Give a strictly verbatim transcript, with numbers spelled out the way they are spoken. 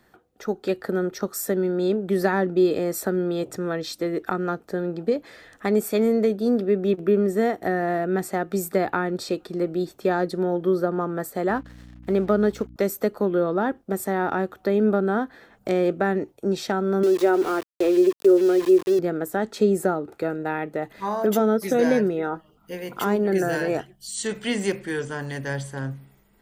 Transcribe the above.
Çok yakınım, çok samimiyim. Güzel bir e, samimiyetim var işte anlattığım gibi. Hani senin dediğin gibi birbirimize e, mesela biz de aynı şekilde bir ihtiyacım olduğu zaman mesela hani bana çok destek oluyorlar. Mesela Aykut dayım bana e, ben nişanlanacağım artık evlilik yoluna girdim diye mesela çeyiz alıp gönderdi. Aa, Ve bana çok güzel. söylemiyor. Evet, çok Aynen güzel. öyle. Sürpriz yapıyor zannedersem.